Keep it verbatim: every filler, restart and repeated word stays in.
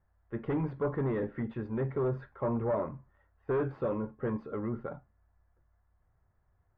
The King's Buccaneer features Nicholas Condwan, third son of Prince Arutha.